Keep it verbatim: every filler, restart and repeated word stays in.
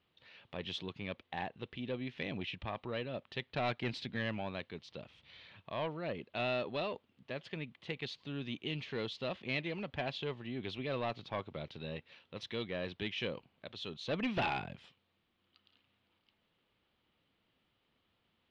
by just looking up at the P W Fan. We should pop right up. TikTok, Instagram, all that good stuff. All right. Uh, well, that's going to take us through the intro stuff. Andy, I'm going to pass it over to you because we got a lot to talk about today. Let's go, guys. Big show. Episode seventy-five.